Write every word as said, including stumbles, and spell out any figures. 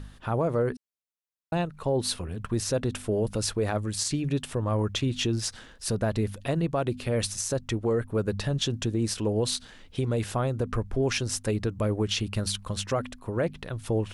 However, plan calls for it, we set it forth as we have received it from our teachers, so that if anybody cares to set to work with attention to these laws, he may find the proportions stated by which he can construct correct and faultless